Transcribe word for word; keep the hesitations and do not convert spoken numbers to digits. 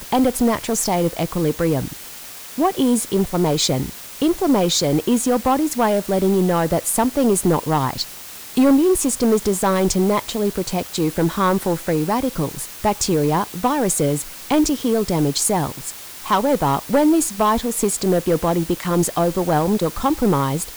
and its natural state of equilibrium. What is inflammation? Inflammation is your body's way of letting you know that something is not right. Your immune system is designed to naturally protect you from harmful free radicals, bacteria, viruses, and to heal damaged cells. However, when this vital system of your body becomes overwhelmed or compromised,